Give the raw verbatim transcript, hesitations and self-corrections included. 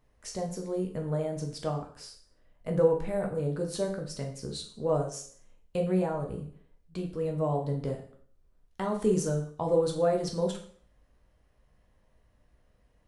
extensively in lands and stocks, and though apparently in good circumstances, was, in reality, deeply involved in debt. Althesa, although as white as most